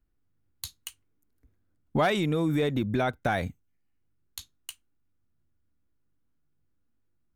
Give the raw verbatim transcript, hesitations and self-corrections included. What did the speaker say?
Why you no wear the black tie?